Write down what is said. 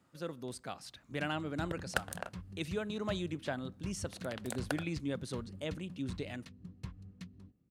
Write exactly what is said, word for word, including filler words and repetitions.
of those cast. मेरा नाम है विनम्र Kasar. If you are new to my YouTube channel, please subscribe because we release new episodes every Tuesday and